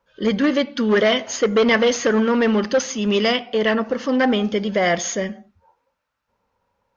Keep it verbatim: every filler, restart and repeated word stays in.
Le due vetture, sebbene avessero un nome molto simile, erano profondamente diverse.